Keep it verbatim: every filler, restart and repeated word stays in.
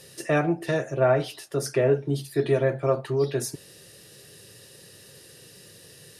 Ernte reicht das Geld nicht für die Reparatur des